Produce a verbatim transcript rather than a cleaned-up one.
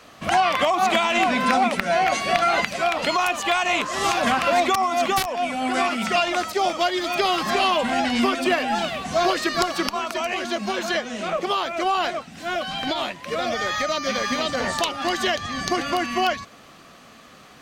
Go, Scotty! Come on, Scotty! Let's go, let's go! Come on, Scotty, let's go, buddy, let's go, let's go! Push it! Push it, push it, push it, push it, push it! Come on, come on! Come on, get under there, get under there, get under there! Fuck, push it! Push, push, push!